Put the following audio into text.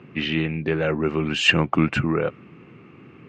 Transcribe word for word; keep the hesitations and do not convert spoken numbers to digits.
Origine de la Révolution culturelle.